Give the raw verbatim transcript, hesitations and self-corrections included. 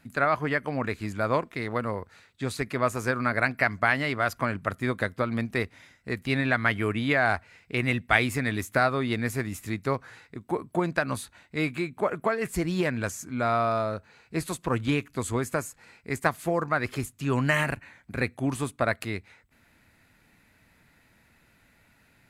Mi trabajo ya como legislador, que bueno, yo sé que vas a hacer una gran campaña y vas con el partido que actualmente eh, tiene la mayoría en el país, en el estado y en ese distrito. Eh, cu cuéntanos, eh, que, cu ¿cuáles serían las, la, estos proyectos o estas, esta forma de gestionar recursos para que